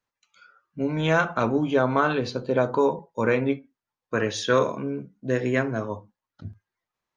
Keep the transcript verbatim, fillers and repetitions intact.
Mumia Abu Jamal esaterako, oraindik presondegian dago.